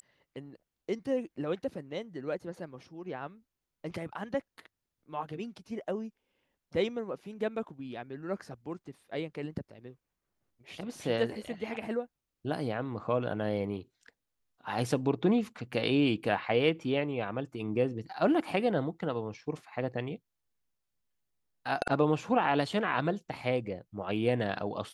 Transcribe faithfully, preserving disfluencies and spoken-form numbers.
ان انت لو انت فنان دلوقتي مثلا مشهور يا عم، انت هيبقى عندك معجبين كتير قوي دايما واقفين جنبك وبيعملوا لك سبورت في ايا كان اللي انت بتعمله. لا مش بس مش انت تحس ان دي حاجه حلوه؟ لا يا عم خالص، انا يعني هيسبورتوني في ك- كايه كحياتي، يعني عملت انجاز بت... اقول لك حاجه، انا ممكن ابقى مشهور في حاجه تانية، أ- ابقى مشهور علشان عملت حاجه معينه او